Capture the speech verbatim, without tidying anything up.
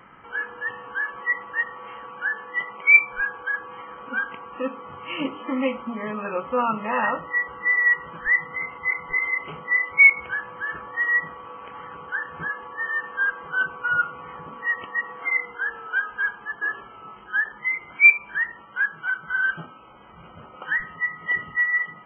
You're making your own little song now.